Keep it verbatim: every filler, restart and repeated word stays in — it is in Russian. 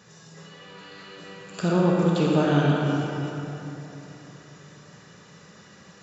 корова против барана.